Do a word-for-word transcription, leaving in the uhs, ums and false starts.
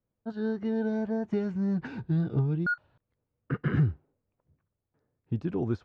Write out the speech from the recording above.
He did all this